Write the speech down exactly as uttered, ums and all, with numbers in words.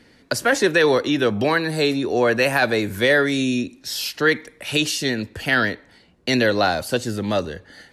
especially if they were either born in Haiti or they have a very strict Haitian parent in their lives, such as a mother.